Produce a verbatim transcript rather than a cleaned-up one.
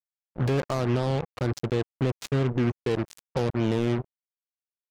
They are now considered mature B cells or naive.